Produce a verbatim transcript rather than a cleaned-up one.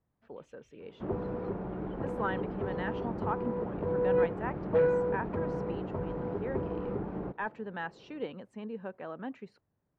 Association. This line became a national talking point for gun rights activists after a speech Wayne LaPierre gave after the mass shooting at Sandy Hook Elementary School.